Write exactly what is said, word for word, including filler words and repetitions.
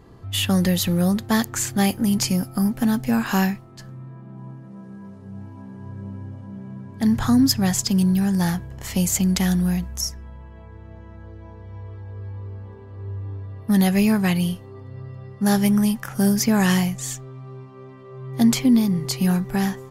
Shoulders rolled back slightly to open up your heart. And palms resting in your lap, facing downwards. Whenever you're ready, lovingly close your eyes and tune in to your breath.